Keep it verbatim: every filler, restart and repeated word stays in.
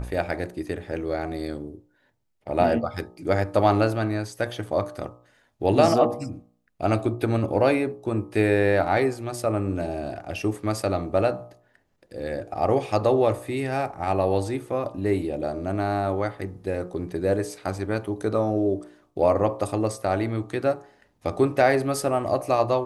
فيها حاجات كتير حلوة يعني و... فلا مم. الواحد الواحد طبعا لازم يستكشف اكتر. والله انا بالظبط. اصلا انا كنت من قريب كنت عايز مثلا اشوف مثلا بلد اروح ادور فيها على وظيفة ليا، لان انا واحد كنت دارس حاسبات وكده و... وقربت اخلص تعليمي وكده. فكنت عايز مثلا اطلع ادور